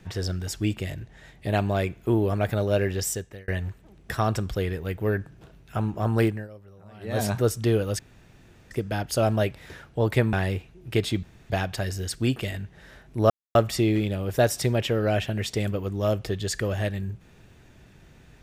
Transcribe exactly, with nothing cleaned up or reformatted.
baptism this weekend. And I'm like, ooh, I'm not going to let her just sit there and contemplate it. Like we're, I'm, I'm leading her over the line. Yeah. Let's, let's do it. Let's get baptized. So I'm like, well, can I get you baptized this weekend? Love, love to, you know, if that's too much of a rush, understand, but would love to just go ahead and